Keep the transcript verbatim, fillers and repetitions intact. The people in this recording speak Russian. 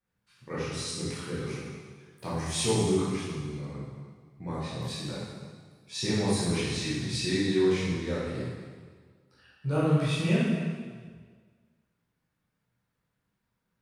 Спрашиваю: "Со скольких лет уже?" Там же всё выкручено на максимум всегда. Все эмоции очень сильные, все идеи очень яркие. В данном письме